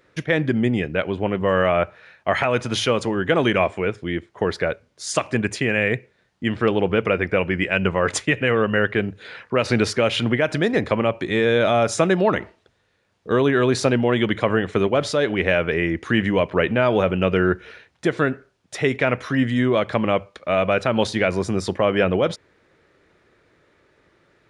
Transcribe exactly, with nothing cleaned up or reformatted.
Japan Dominion. That was one of our uh, our highlights of the show. That's what we were going to lead off with. We, of course, got sucked into T N A even for a little bit, but I think that'll be the end of our T N A or American wrestling discussion. We got Dominion coming up uh, Sunday morning. Early, early Sunday morning. You'll be covering it for the website. We have a preview up right now. We'll have another different take on a preview uh, coming up. Uh, by the time most of you guys listen, this will probably be on the website.